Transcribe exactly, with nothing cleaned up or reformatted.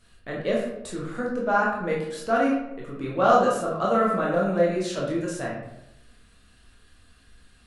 And if, to hurt the back, make you study, it would be well that some other of my young ladies shall do the same.